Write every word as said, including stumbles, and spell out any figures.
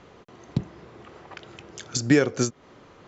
сбер ты знаешь